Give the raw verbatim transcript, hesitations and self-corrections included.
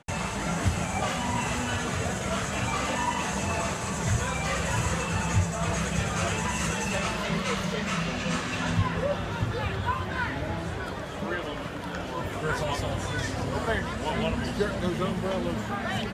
Those umbrellas.